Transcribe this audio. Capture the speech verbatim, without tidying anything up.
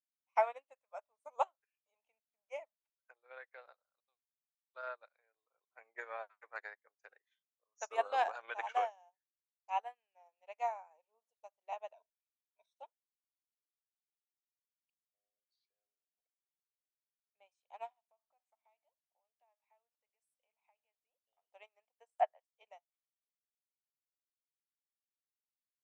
حاول أنت تبقى توصل لها، يمكن تتجاب. خلّي بالِك أنا لا، لأ، يالّا هنجيبها هنجيبها كده، كده ما تقلقيش، بس طب يالّا باهمّلِك شوية. تعالَ تعالَ ن نراجع الrules بتاعة اللعبة الأول، قشطة؟ ماشي يالّا. ماشي، أنا هافكّر في حاجة وأنت هتحاول تguess إيه الحاجة دي عن طريق إن أنت تسأل أسئلة